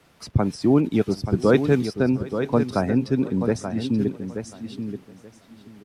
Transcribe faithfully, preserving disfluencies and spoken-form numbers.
Expansion ihres bedeutendsten Kontrahenten im westlichen Mittelmeer.